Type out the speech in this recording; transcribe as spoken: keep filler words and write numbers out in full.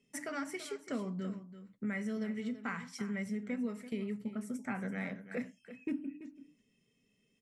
Acho que eu não assisti todo, mas eu lembro de partes, mas me pegou, fiquei um pouco assustada na época.